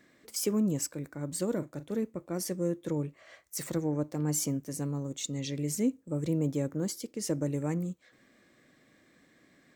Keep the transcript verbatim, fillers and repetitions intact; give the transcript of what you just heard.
Всего несколько обзоров, которые показывают роль цифрового томосинтеза молочной железы во время диагностики заболеваний